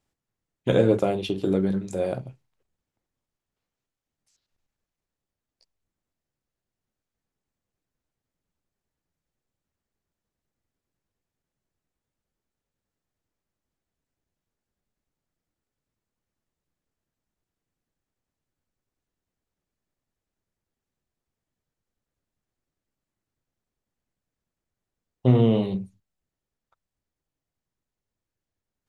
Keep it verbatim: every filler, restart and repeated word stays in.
Evet, aynı şekilde benim de ya. Hmm.